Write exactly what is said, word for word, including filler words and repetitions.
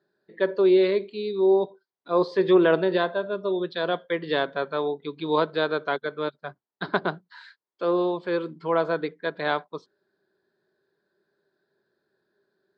दिक्कत तो ये है कि वो अ, उससे जो लड़ने जाता था तो वो बेचारा पिट जाता था वो क्योंकि बहुत ज़्यादा ताकतवर था। तो फिर थोड़ा-सा दिक्कत है आपको स